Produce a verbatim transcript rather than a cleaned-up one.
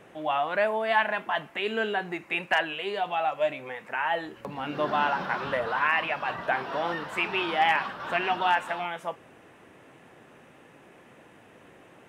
Jugadores voy a repartirlo en las distintas ligas para la perimetral. Los mando para la Candelaria, para el Tancón. Sí, pilla, eso es lo que voy a hacer con esos